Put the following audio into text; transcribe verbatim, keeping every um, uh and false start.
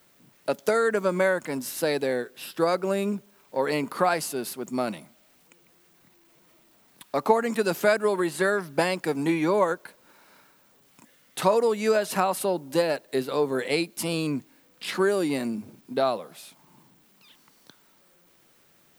A third of Americans say they're struggling or in crisis with money. According to the Federal Reserve Bank of New York, total U S household debt is over eighteen trillion dollars.